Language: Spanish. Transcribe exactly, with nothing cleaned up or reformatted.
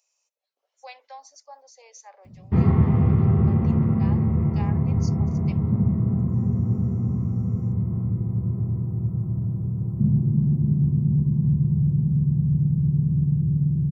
Fue entonces cuando se desarrolló un libro titulado Gardens of the Moon.